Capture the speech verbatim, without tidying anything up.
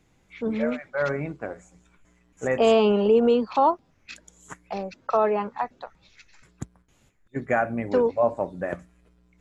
Mm-hmm. Very, very interesting. Let's and Lee Min-ho, a Korean actor. You got me with Two. both of them.